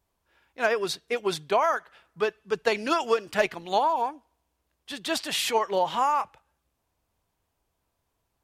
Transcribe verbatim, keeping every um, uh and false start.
You know, it was it was dark, but but they knew it wouldn't take them long. Just, just a short little hop.